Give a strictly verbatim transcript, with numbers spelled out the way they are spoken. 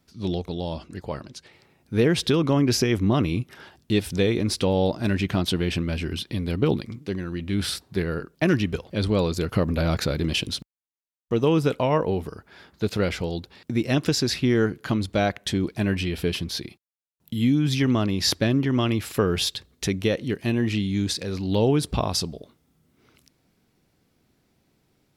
the local law requirements. They're still going to save money if they install energy conservation measures in their building. They're going to reduce their energy bill as well as their carbon dioxide emissions. For those that are over the threshold, the emphasis here comes back to energy efficiency. Use your money, spend your money first to get your energy use as low as possible.